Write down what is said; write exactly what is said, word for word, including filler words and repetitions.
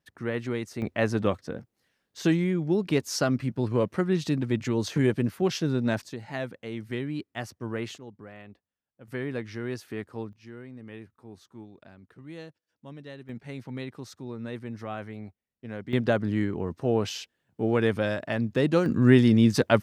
graduating as a doctor. So you will get some people who are privileged individuals who have been fortunate enough to have a very aspirational brand, a very luxurious vehicle during their medical school um, career. Mom and dad have been paying for medical school and they've been driving, you know, B M W or a Porsche or whatever, and they don't really need to up,